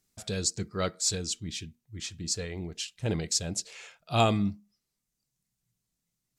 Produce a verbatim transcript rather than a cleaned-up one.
as the Grut says we should we should be saying, which kind of makes sense. Um,